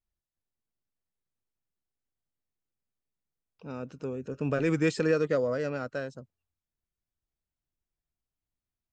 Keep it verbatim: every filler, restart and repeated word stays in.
हाँ तो, तो वही तो, तुम भले विदेश चले जाओ तो क्या हुआ भाई, हमें आता है सब।